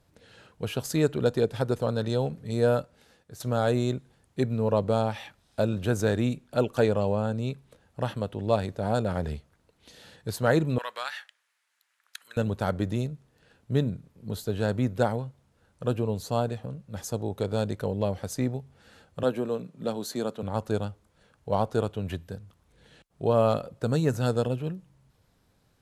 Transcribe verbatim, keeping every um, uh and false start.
والشخصية التي أتحدث عنها اليوم هي إسماعيل ابن رباح الجزري القيرواني رحمة الله تعالى عليه. إسماعيل بن رباح من المتعبدين، من مستجابي الدعوة، رجل صالح نحسبه كذلك والله حسيبه، رجل له سيرة عطرة وعطرة جدا. وتميز هذا الرجل